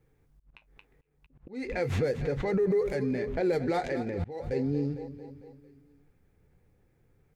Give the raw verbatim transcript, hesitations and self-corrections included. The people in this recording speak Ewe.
wi eve teƒe ɖoɖo ene ele bla ene vɔ enyi.